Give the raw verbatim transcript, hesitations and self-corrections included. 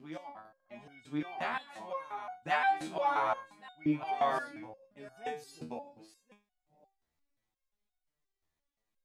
we are and whose we are. That's why, that's why we are invincible.